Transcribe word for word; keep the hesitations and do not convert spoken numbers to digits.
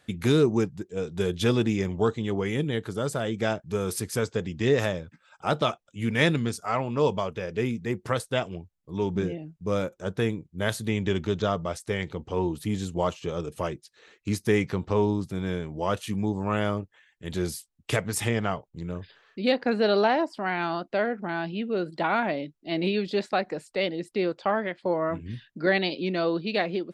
good with uh, the agility and working your way in there, because that's how he got the success that he did have. I thought unanimous, I don't know about that. They they pressed that one a little bit, yeah. But I think Nasruddin did a good job by staying composed. He just watched your other fights. He stayed composed and then watched you move around and just kept his hand out, you know? Yeah, because in the last round, third round, he was dying and he was just like a standing still target for him. Mm-hmm. Granted, you know, he got hit with